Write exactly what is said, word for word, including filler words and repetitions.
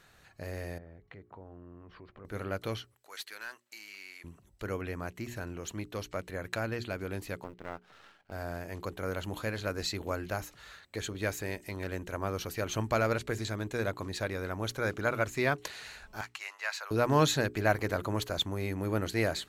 eh, que con sus propios relatos cuestionan y problematizan los mitos patriarcales, la violencia contra eh, en contra de las mujeres, la desigualdad que subyace en el entramado social. Son palabras precisamente de la comisaria de la muestra, de Pilar García, a quien ya saludamos. Eh, Pilar, ¿qué tal? ¿Cómo estás? Muy, muy buenos días.